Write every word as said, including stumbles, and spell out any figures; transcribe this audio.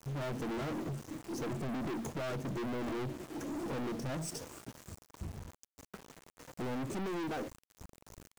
higher than that, so it can be a bit quieter than normal on the test. And then coming back